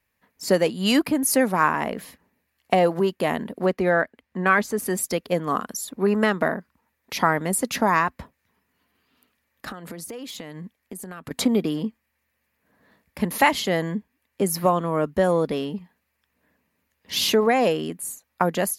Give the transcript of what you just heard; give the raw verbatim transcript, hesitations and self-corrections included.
so that you can survive a weekend with your narcissistic in-laws. Remember, charm is a trap. Conversation is an opportunity. Confession is vulnerability. Charades are just